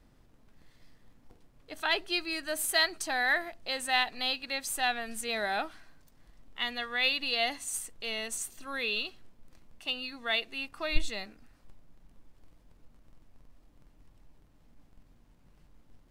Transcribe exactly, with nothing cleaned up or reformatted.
If I give you the center is at negative seven, zero, and the radius is three, can you write the equation?